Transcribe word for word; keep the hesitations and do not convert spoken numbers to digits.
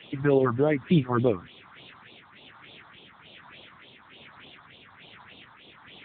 bill or bright pink or both.